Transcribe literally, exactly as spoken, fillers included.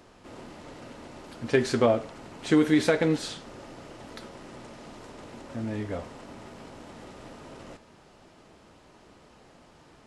It takes about two or three seconds, and there you go.